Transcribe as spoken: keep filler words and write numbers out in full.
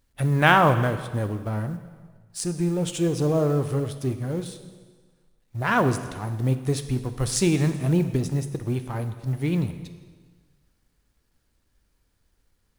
"And now, most noble Baron," said the illustrious Elara of Rostigos, "now is the time to make this people proceed in any business that we find convenient."